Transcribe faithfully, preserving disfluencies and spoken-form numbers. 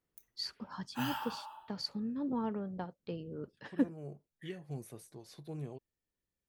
すごい、初めて知った、そんなのあるんだっていう。これあの、イヤホンさすと外には